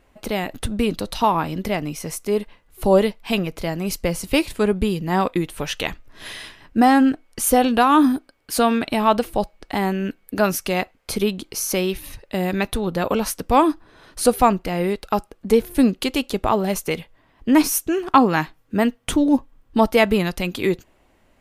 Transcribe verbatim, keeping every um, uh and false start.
begynte å ta inn treningshester for hengetrening spesifikt, for å begynne å utforske. Men selv da, som jeg hadde fått en ganske trygg, safe eh, metode å laste på, så fant jeg ut at det funket ikke på alle hester. Nesten alle, men to måtte jeg begynne å tenke ut.